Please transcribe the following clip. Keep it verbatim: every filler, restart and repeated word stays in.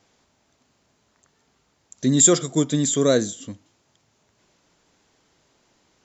ты несешь какую то несуразицу